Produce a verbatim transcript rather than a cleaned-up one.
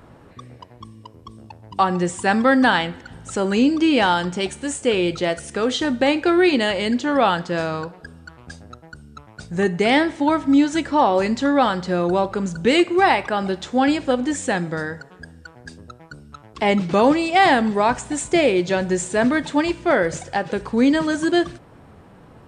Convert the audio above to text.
On December ninth, Celine Dion takes the stage at Scotiabank Arena in Toronto. The Danforth Music Hall in Toronto welcomes Big Wreck on the twentieth of December. And Boney M rocks the stage on December twenty-first at the Queen Elizabeth